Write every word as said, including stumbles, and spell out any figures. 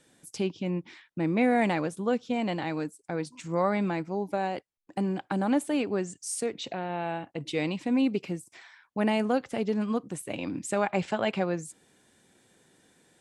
taking my mirror and I was looking and I was I was drawing my vulva. And, and honestly, it was such a, a journey for me because when I looked, I didn't look the same. So I felt like I was